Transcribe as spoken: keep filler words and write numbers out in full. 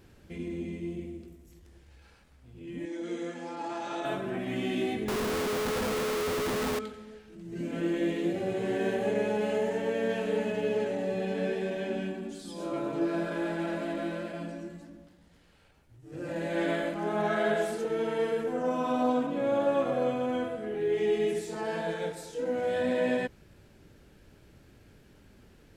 You have renewed the insolent. Their hearts turn from your precepts straight.